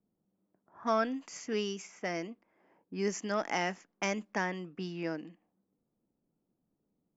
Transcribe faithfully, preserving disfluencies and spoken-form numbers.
Hon Sui Sen Yusnor Ef and Tan Biyun